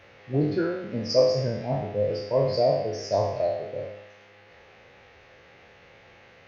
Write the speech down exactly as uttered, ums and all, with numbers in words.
Winter in sub-Saharan Africa as far south as South Africa.